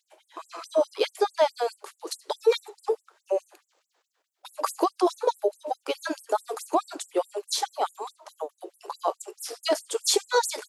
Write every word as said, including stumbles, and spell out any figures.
그래서 예전에는 그 뭐지 똠양꿍? 어. 그것도 한 번 먹어보긴 했는데 나는 그거는 좀 영 취향이 안 맞더라고. 뭔가 좀 국에서 좀 신맛이